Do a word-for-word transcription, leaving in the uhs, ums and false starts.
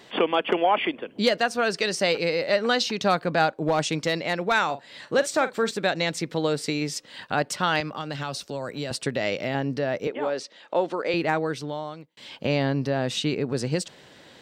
so much in Washington. Yeah, that's what I was going to say, unless you talk about Washington. And wow, let's talk first about Nancy Pelosi's uh, time on the House floor yesterday. And uh, it yeah. was over eight hours long, and uh, she it was a history.